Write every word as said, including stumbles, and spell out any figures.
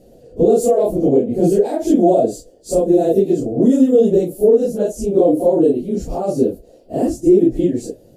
But let's start off with the win, because there actually was something that I think is really, really big for this Mets team going forward and a huge positive, and that's David Peterson.